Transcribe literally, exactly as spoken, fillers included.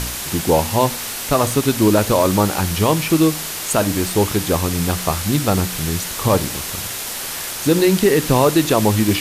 اردوگاه‌ها توسط دولت آلمان انجام شد و صلیب سرخ جهانی نفهمید و نتونست کاری بکنه. ضمن اینکه اتحاد جماهیر